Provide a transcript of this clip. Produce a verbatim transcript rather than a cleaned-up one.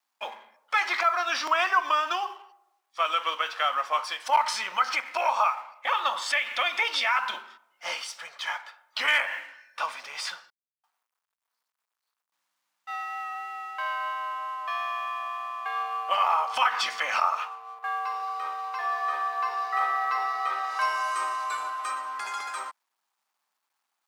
Oh, pé de cabra no joelho, mano! Valeu pelo pé de cabra, Foxy. Foxy, mas que porra! Eu não sei, tô entediado. Ei, Springtrap. Quê? Tá ouvindo isso? Ah, vai te ferrar!